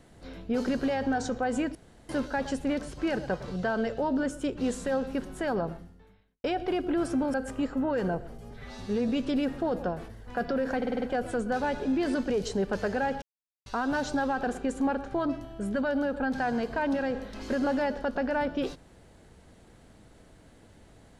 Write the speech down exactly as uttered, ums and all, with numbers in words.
и укрепляет нашу позицию в качестве экспертов в данной области и селфи в целом. эф три плюс был городских воинов, любителей фото, которые хотят создавать безупречные фотографии. А наш новаторский смартфон с двойной фронтальной камерой предлагает фотографии